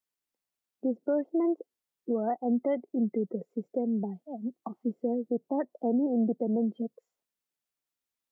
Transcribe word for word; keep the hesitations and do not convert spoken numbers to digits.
Disbursements were entered into the system by an officer without any independent checks.